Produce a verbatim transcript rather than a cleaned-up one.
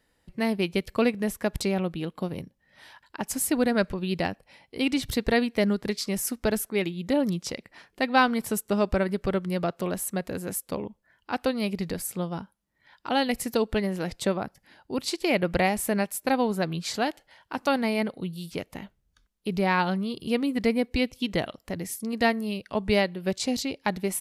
Ne vědět, kolik dneska přijalo bílkovin. A co si budeme povídat, i když připravíte nutričně super skvělý jídelníček, tak vám něco z toho pravděpodobně batole smete ze stolu. A to někdy doslova. Ale nechci to úplně zlehčovat. Určitě je dobré se nad stravou zamýšlet, a to nejen u dítěte. Ideální je mít denně pět jídel, tedy snídani, oběd, večeři a dvě